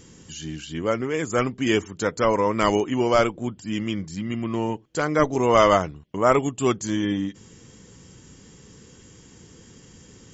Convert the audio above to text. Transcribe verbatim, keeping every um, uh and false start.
Zvizvi vanhu veZANU P F tataurawo navo, ivo vari kuti imi ndimi munotanga kurova vanhu. Vari kutoti